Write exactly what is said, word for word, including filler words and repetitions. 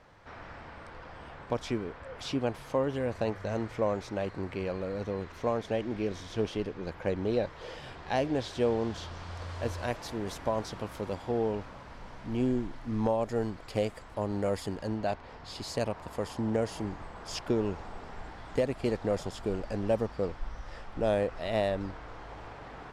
But she she went further, I think, than Florence Nightingale, although Florence Nightingale is associated with the Crimea. Agnes Jones is actually responsible for the whole new modern take on nursing, in that she set up the first nursing school, dedicated nursing school in Liverpool. Now, um,